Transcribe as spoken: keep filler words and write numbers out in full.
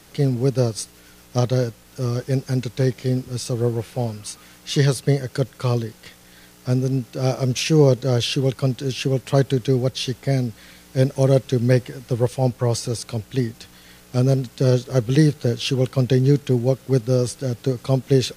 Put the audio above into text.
working with us uh, the, uh, in undertaking uh, several reforms. She has been a good colleague, and then uh, I'm sure uh, she will cont- she will try to do what she can in order to make the reform process complete. And then uh, I believe that she will continue to work with us uh, to accomplish